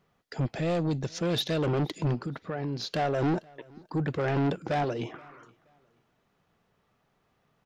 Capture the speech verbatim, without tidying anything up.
Compare with the first element in Gudbrandsdalen, Gudbrand Valley.